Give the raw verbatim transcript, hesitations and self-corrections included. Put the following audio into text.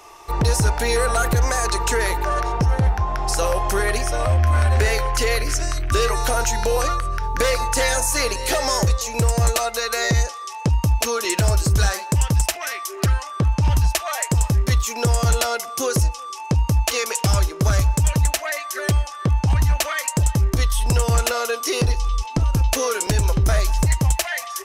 Disappear like a magic trick. So pretty, big titties, little country boy, big town city. Come on, bitch, you know I love that ass. Put it on display. Bitch, you know I love the pussy. Give me all your weight. Bitch, you know I love the titties. Put them in my face.